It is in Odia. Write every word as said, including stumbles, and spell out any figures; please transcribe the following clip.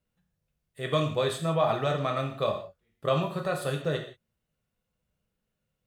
ଏବଂ ବୈଷ୍ଣବ ଆଲ୍ୱାରମାନଙ୍କ ପ୍ରମୁଖତା ସହିତ